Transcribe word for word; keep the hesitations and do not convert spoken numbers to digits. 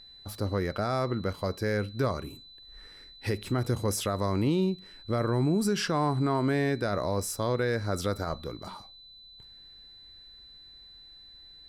هفته های قبل به خاطر دارین. حکمت خسروانی و رموز شاهنامه در آثار حضرت عبدالبها.